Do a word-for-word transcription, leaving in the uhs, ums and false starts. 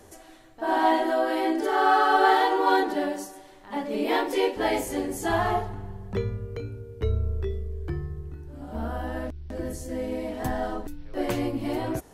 by the window and wonders at the empty place inside. Heartlessly helping him.